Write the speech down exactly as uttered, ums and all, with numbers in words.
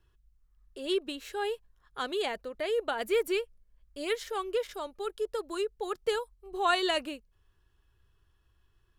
এই বিষয়ে আমি এতটাই বাজে যে এর সঙ্গে সম্পর্কিত বই পড়তেও ভয় লাগে।